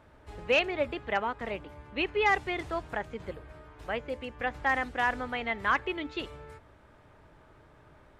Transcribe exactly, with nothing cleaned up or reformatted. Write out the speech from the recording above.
Vemireddy Prabhakar Reddy VPR పేరుతో ప్రసిద్ధులు. YCP ప్రస్థానం ప్రారంభమైన నాటి నుంచి